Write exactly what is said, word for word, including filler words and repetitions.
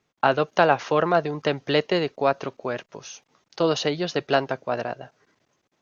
Adopta la forma de un templete de cuatro cuerpos, todos ellos de planta cuadrada.